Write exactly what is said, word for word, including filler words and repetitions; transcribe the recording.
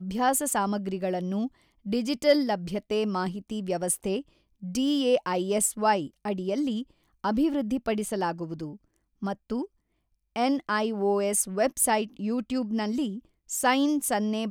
ಅಭ್ಯಾಸ ಸಾಮಗ್ರಿಗಳನ್ನು ಡಿಜಿಟಲ್ ಲಭ್ಯತೆ ಮಾಹಿತಿ ವ್ಯವಸ್ಥೆ ಡಿಎಐಎಸ್‌ವೈ ಅಡಿಯಲ್ಲಿ ಅಭಿವೃದ್ಧಿಪಡಿಸಲಾಗುವುದು ಮತ್ತು ಎನ್ಐಒಎಸ್ ವೆಬ್ ಸೈಟ್ ಯೂಟ್ಯೂಬ್ ನಲ್ಲಿ ಸೈನ್ ಸನ್ನೆ